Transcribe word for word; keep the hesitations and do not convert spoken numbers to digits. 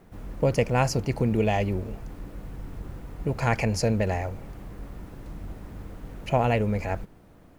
โปรเจกต์ล่าสุดที่คุณดูแลอยู่ลูกค้าแคนเซิลไปแล้วเพราะอะไรรู้ไหมครับ